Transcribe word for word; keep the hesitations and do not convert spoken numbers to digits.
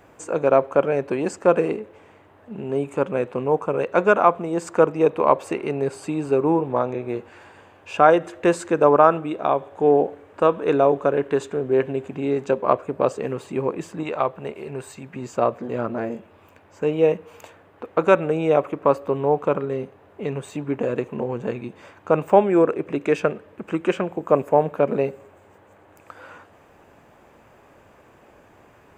अगर आप कर रहे हैं तो यस करें, नहीं कर रहे तो नो कर रहे। अगर आपने यस कर दिया तो आपसे एन एस सी ज़रूर मांगेंगे। शायद टेस्ट के दौरान भी आपको तब अलाउ करे टेस्ट में बैठने के लिए जब आपके पास एन ओ सी हो, इसलिए आपने एन ओ सी भी साथ ले आना है। सही है। तो अगर नहीं है आपके पास तो नो कर लें, एन ओ सी भी डायरेक्ट नो हो जाएगी। कंफर्म योर एप्लीकेशन, एप्लीकेशन को कंफर्म कर लें।